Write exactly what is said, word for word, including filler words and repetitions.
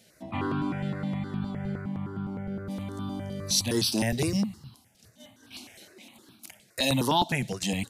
Stay standing. And of all people, Jake,